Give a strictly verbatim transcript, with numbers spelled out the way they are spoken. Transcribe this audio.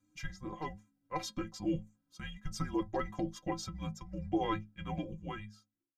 she's that have aspects of. So you could say like Bangkok's quite similar to Mumbai in a lot of ways.